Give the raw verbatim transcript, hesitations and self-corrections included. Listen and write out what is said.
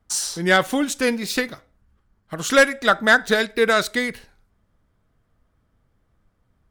Men jeg er fuldstændig sikker. Har du slet ikke lagt mærke til alt det, der er sket?